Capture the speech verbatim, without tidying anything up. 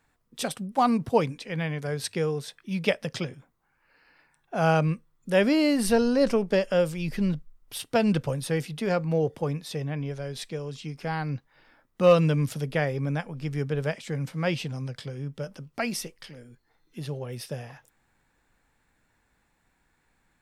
just one point in any of those skills, you get the clue. Um, there is a little bit of, you can spend a point. So if you do have more points in any of those skills, you can burn them for the game, and that will give you a bit of extra information on the clue. But the basic clue is always there.